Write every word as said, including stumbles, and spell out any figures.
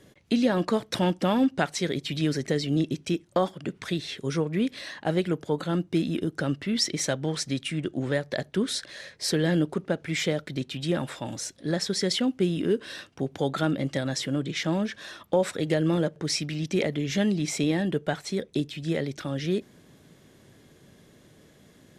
Il y a encore trente ans, partir étudier aux États-Unis était hors de prix. Aujourd'hui, avec le programme P I E Campus et sa bourse d'études ouverte à tous, cela ne coûte pas plus cher que d'étudier en France. L'association P I E, pour Programmes internationaux d'échange, offre également la possibilité à de jeunes lycéens de partir étudier à l'étranger